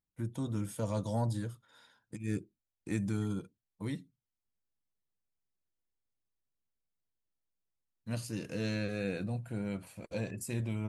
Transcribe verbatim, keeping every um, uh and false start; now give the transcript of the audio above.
plutôt de le faire agrandir et, et de... Oui, merci. Et donc, euh, essayer de